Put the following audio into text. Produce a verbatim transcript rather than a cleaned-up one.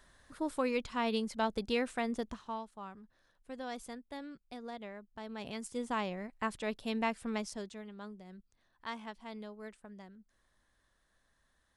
Thankful for your tidings about the dear friends at the Hall Farm, for though I sent them a letter by my aunt's desire, after I came back from my sojourn among them, I have had no word from them.